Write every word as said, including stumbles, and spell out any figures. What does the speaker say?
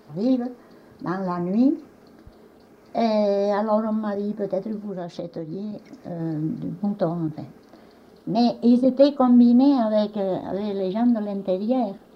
vivre dans la nuit. Et alors on m'a dit peut-être vous achèteriez euh, du mouton, enfin. Mais ils étaient combinés avec, avec les gens de l'intérieur.